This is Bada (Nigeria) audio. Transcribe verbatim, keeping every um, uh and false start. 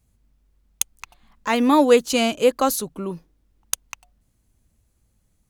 Ai ma wece eka sukulu.